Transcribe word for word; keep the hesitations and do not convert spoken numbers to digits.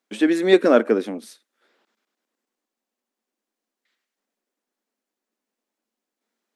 İşte bizim yakın arkadaşımız.